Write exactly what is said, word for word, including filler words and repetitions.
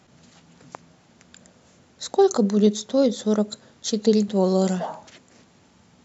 сколько будет стоить сорок четыре доллара